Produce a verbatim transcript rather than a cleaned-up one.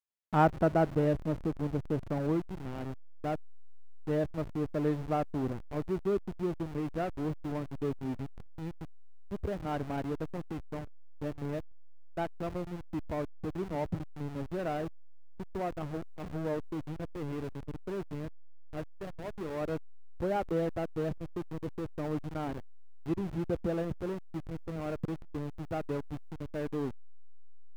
Ata da décima segunda Sessão Ordinária da décima sexta Legislatura, aos dezoito dias do mês de agosto do ano de dois mil e vinte e cinco, no plenário Maria da Conceição Demetrio, da Câmara Municipal de Pedrinópolis, Minas Gerais, situada na rua Alcedina Ferreira, número trezentos, às dezenove horas, foi aberta a décima segunda Sessão Ordinária, dirigida pela excelentíssima senhora Presidente Isabel Cristina Cardoso.